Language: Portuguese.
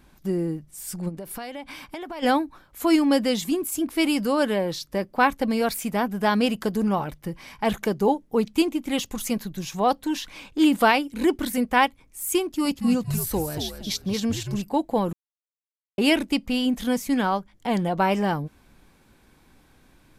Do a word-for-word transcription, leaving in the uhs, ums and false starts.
de segunda-feira, Ana Bailão foi uma das vinte e cinco vereadoras da quarta maior cidade da América do Norte. Arrecadou oitenta e três por cento dos votos e vai representar cento e oito mil pessoas. Isto mesmo explicou com a R T P Internacional Ana Bailão.